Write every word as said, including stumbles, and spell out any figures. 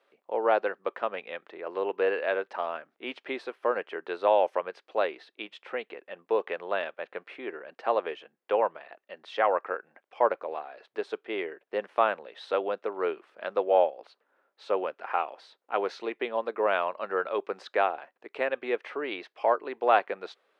or rather becoming empty, a little bit at a time. Each piece of furniture dissolved from its place, each trinket and book and lamp and computer and television, doormat and shower curtain, particleized, disappeared. Then finally, so went the roof and the walls. So went the house. I was sleeping on the ground under an open sky. The canopy of trees partly blackened the